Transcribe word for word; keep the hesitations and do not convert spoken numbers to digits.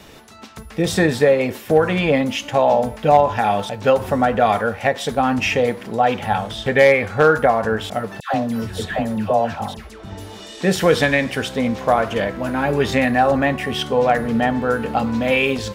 This is a forty inch tall dollhouse I built for my daughter, hexagon-shaped lighthouse. Today, her daughters are playing with the same dollhouse. This was an interesting project. When I was in elementary school, I remembered a maze